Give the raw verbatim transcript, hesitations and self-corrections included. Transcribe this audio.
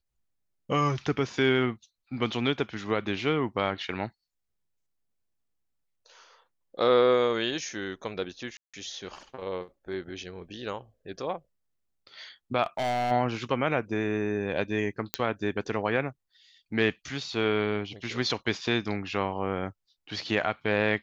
Euh, t'as passé une bonne journée, t'as pu jouer à des jeux ou pas actuellement? Euh, oui, je suis comme d'habitude, je suis sur euh, P U B G Mobile, hein. Et toi? Bah, en... je joue pas mal à des, à des, comme toi, à des Battle Royale, mais plus, euh, j'ai plus joué Ok. sur P C, donc genre euh, tout ce qui est Apex,